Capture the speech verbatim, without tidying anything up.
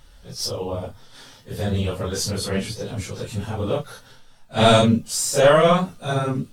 So uh, if any of our listeners are interested, I'm sure they can have a look. Um, Sarah, um,